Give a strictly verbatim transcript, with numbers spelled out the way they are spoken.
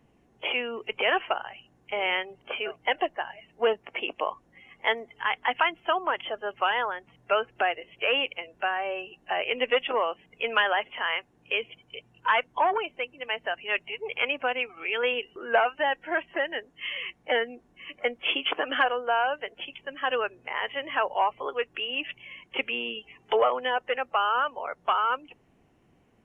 to identify and to empathize with people. And I, I find so much of the violence, both by the state and by uh, individuals in my lifetime, is I'm always thinking to myself, you know, didn't anybody really love that person and and and teach them how to love and teach them how to imagine how awful it would be to be blown up in a bomb or bombed?